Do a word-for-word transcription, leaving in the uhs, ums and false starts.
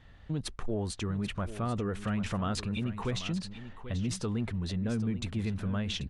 Pause during which my father refrained from asking any questions, and Mister Lincoln was in no mood to give information.